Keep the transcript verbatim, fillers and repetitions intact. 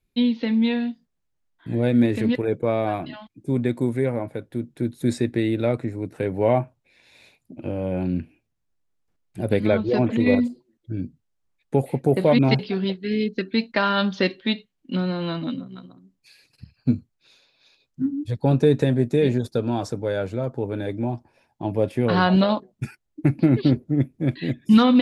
Oui, c'est mieux. Ouais, mais C'est je mieux pourrais pas l'avion. tout découvrir, en fait, tout- tout- tous ces pays-là que je voudrais voir. Euh, Avec Non, c'est l'avion, tu vois. plus, Hmm. Pourquoi, c'est pourquoi plus non? sécurisé, c'est plus calme, c'est plus... Non, non, non, non, non, non, non. Mhm. Je comptais t'inviter Oui. justement à ce voyage-là pour venir avec moi en voiture. Ah non, non,